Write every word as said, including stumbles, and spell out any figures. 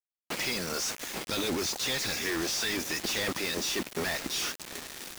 pins, but it was Jetta who received the championship match.